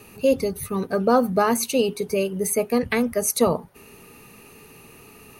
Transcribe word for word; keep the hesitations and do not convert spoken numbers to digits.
Located from above Bar Street to take the second anchor store.